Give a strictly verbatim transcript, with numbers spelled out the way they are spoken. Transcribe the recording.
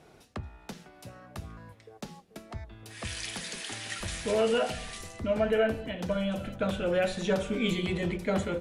Bu arada normal ben yani banyo yaptıktan sonra veya sıcak suyu iyice yedirdikten sonra